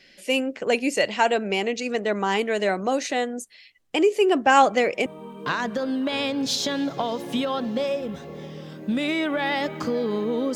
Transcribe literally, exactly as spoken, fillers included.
think, like you said, how to manage even their mind or their emotions, anything about their in- at the mention of your name, miracles